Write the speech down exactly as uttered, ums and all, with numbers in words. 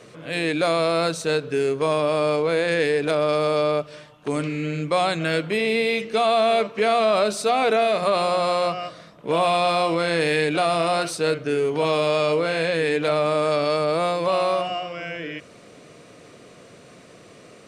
इला सदवा वेला कुनबा नबी का प्यासा रहा वावेला सदवा वेला।